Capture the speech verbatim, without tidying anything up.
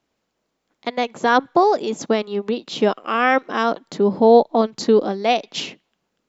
An example is when you reach your arm out to hold onto a ledge